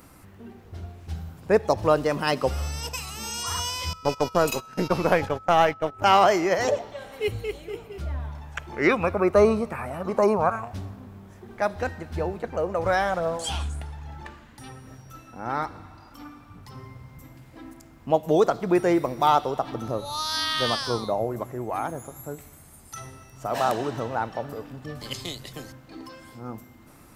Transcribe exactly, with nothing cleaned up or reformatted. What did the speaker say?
Tiếp tục lên cho em hai cục. Một cục thôi, cục, cục thôi, cục thôi, cục thôi vậy. Biểu mày có pê tê chứ trời ơi, pê tê mà đâu. Cam kết dịch vụ chất lượng đầu ra đâu. Đó. Một buổi tập với pê tê bằng ba tuổi tập bình thường. Về mặt cường độ, về mặt hiệu quả này các thứ. Sợ ba buổi bình thường làm còn được không chứ. Đúng không?